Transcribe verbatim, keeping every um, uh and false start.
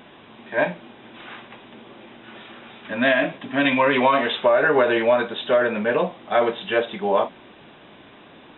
Okay? And then, depending where you want your spider, whether you want it to start in the middle, I would suggest you go up